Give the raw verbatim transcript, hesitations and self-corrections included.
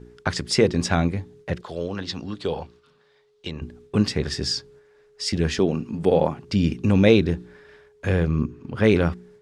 acceptere den tanke, at corona ligesom udgjorde en undtagelsessituation, hvor de normale øhm, regler